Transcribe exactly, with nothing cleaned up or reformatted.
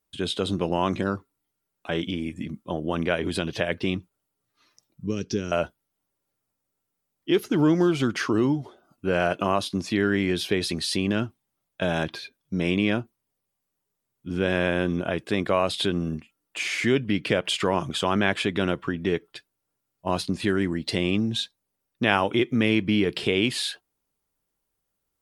just doesn't belong here, that is the uh, one guy who's on a tag team. But uh, if the rumors are true that Austin Theory is facing Cena at Mania, then I think Austin should be kept strong. So I'm actually going to predict Austin Theory retains. Now, it may be a case